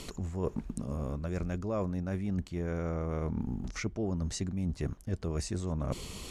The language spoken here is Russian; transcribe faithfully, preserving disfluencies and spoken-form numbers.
в, наверное, главной новинке в шипованном сегменте этого сезона.